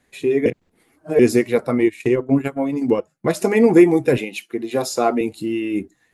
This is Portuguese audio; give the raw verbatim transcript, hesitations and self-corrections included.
chega, dizer que já está meio cheio, alguns já vão indo embora. Mas também não vem muita gente, porque eles já sabem que